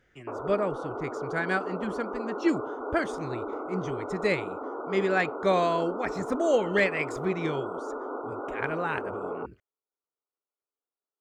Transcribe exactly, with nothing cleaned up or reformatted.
but also take some time out and do something that you personally enjoy today. Maybe like uh, watching some more Red X videos. We got a lot of them.